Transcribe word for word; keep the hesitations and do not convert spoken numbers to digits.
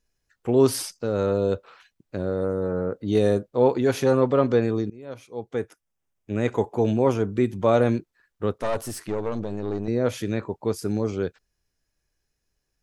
plus uh, uh, je o, još jedan obrambeni linijaš, opet neko ko može biti barem rotacijski obrambeni linijaš i neko ko se može